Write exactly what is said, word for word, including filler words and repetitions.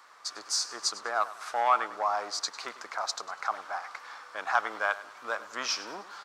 It's, it's about finding ways to keep the customer coming back and having that, that vision